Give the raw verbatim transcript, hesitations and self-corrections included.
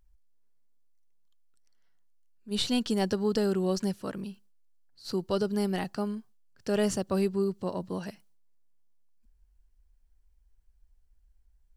Myšlienky nadobúdajú rôzne formy. Sú podobné mrakom, ktoré sa pohybujú po oblohe.